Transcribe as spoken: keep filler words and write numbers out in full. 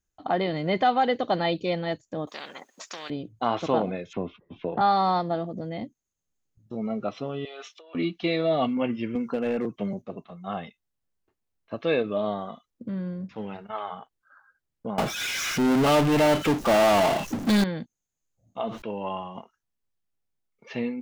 あれよね、ネタバレとかない系のやつってことよね、ストーリあ、ーとか。そうね、そうそうそう。ああ、なるほどね。そう、なんかそういうストーリー系はあんまり自分からやろうと思ったことはない。例えば、うん。そうやな、まあ、スマブラとか、うん。あとは、戦